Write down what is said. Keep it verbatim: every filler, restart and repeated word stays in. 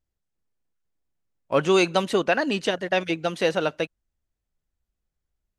और जो एकदम से होता है ना नीचे आते टाइम एकदम से ऐसा लगता है